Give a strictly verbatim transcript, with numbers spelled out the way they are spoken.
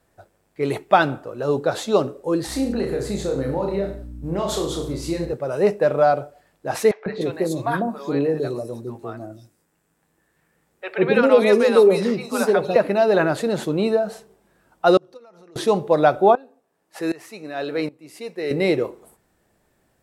que el espanto, la educación o el simple ejercicio de memoria no son suficientes para desterrar las expresiones más crueles de la conducta humana. El primero de noviembre de dos mil cinco, la Asamblea General de las Naciones Unidas adoptó la resolución por la cual se designa el veintisiete de enero